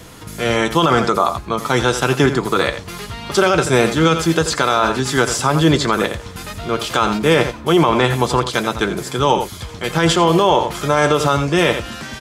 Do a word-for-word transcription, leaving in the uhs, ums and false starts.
えー、トーナメントが、まあ、開催されているということで、こちらがですね、じゅうがつついたちからじゅういちがつさんじゅうにちまでの期間で、もう今はね、もうその期間になってるんですけど、対象の船宿さんで